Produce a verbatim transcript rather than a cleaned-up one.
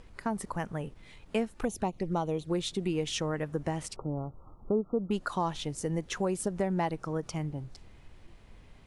Consequently, if prospective mothers wish to be assured of the best care, they should be cautious in the choice of their medical attendant.